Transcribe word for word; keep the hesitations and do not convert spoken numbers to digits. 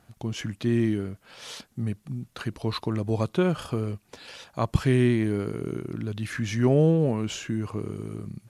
consulté euh, mes très proches collaborateurs. Euh, après euh, la diffusion euh, sur euh,